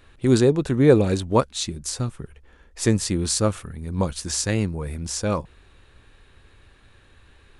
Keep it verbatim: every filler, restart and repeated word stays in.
he was able to realize what she had suffered, since he was suffering in much the same way himself.